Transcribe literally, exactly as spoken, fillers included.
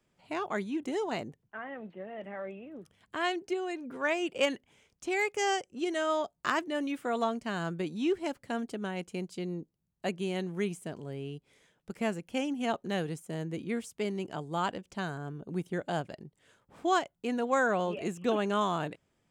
How are you doing? I am good. How are you? I'm doing great. And Terica, you know, I've known you for a long time, but you have come to my attention again recently because I can't help noticing that you're spending a lot of time with your oven. What in the world yes. is going on?